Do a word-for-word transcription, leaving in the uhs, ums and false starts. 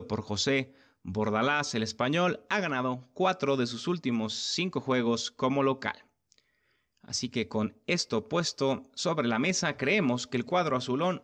por José Bordalás, el español ha ganado cuatro de sus últimos cinco juegos como local. Así que con esto puesto sobre la mesa, creemos que el cuadro azulón